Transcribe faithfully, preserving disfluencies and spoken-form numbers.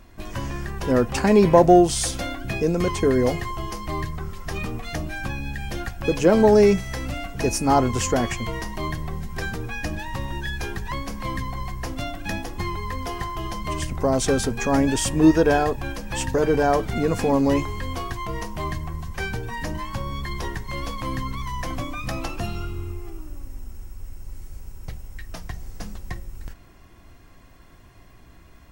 There are tiny bubbles in the material, but generally it's not a distraction. Just a process of trying to smooth it out, spread it out uniformly.